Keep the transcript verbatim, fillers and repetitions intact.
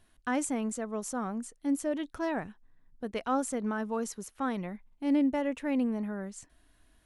I sang several songs, and so did Clara, but they all said my voice was finer and in better training than hers.